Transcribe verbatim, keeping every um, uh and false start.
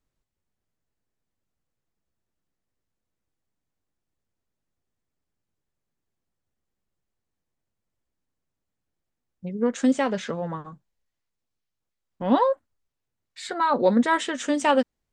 你是说春夏的时候吗？嗯，是吗？我们这儿是春夏的